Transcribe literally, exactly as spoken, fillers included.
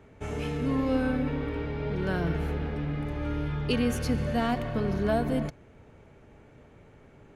Pure love. It is to that beloved